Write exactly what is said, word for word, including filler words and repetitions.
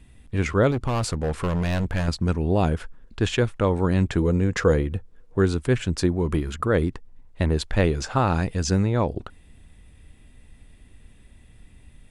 It is rarely possible for a man past middle life to shift over into a new trade where his efficiency will be as great and his pay as high as in the old.